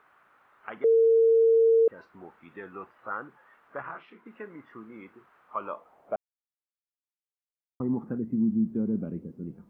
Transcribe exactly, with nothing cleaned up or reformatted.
اگر پادکست مفیده لطفاً به هر شکلی که میتونید، حالا های مختلفی وجود داره برای کسانی که